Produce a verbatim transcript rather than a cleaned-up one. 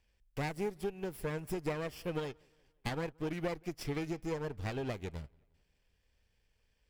কাজের জন্য ফ্রান্সে যাওয়ার সময় আমার পরিবারকে ছেড়ে যেতে আমার ভালো লাগে না।